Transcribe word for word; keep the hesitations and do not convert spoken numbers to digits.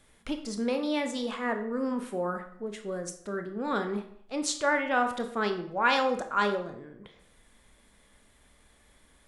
picked as many as he had room for, which was thirty-one, and started off to find Wild Island.